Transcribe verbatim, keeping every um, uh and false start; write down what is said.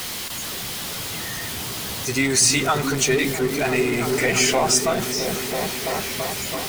Did you see Uncle Jake with any cash last night?